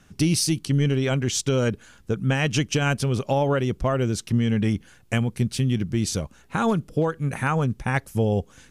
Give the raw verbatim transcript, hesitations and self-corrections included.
D C community understood that Magic Johnson was already a part of this community and will continue to be so. How important, how impactful